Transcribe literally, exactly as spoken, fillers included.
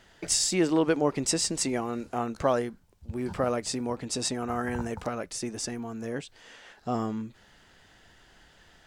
to see is a little bit more consistency on, on probably we would probably like to see more consistency on our end, and they'd probably like to see the same on theirs. Um,